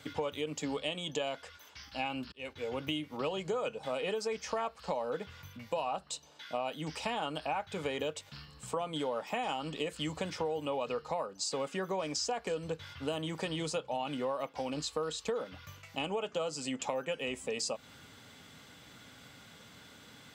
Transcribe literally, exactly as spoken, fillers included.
put into any deck, and it, it would be really good. Uh, it is a trap card, but uh, you can activate it from your hand if you control no other cards. So if you're going second, then you can use it on your opponent's first turn. And what it does is you target a face-up